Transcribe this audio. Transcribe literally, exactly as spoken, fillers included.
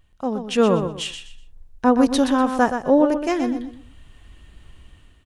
Oh, George, are we to have that all again?